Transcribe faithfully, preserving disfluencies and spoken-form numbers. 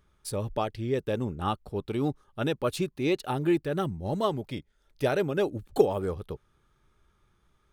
સહપાઠીએ તેનું નાક ખોતર્યું અને પછી તે જ આંગળી તેના મોંમાં મૂકી ત્યારે મને ઉબકો આવ્યો હતો.